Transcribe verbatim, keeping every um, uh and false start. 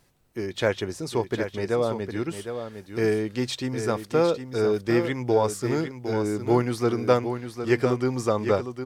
çerçevesinde sohbet etmeye devam sohbet ediyoruz. Etmeye devam ediyoruz. Ee, geçtiğimiz ee, hafta, geçtiğimiz hafta devrim boğasını, devrim boğasını boynuzlarından, boynuzlarından yakaladığımız anda yakaladığımız